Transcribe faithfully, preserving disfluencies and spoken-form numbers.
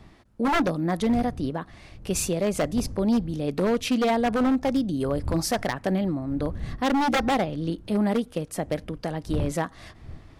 Una donna generativa che si è resa disponibile e docile alla volontà di Dio e consacrata nel mondo. Armida Barelli è una ricchezza per tutta la Chiesa.